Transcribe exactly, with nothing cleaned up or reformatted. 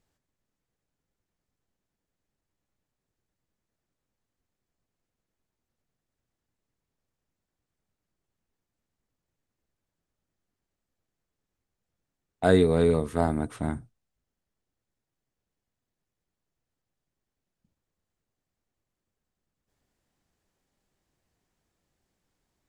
ايوه ايوه، فاهمك فاهم.